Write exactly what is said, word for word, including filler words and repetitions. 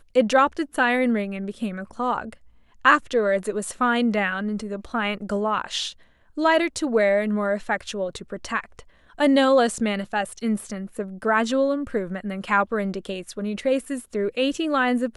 It dropped its iron ring and became a clog. Afterwards it was fined down into the pliant galosh, lighter to wear and more effectual to protect, a no less manifest instance of gradual improvement than Cowper indicates when he traces through eighteen lines of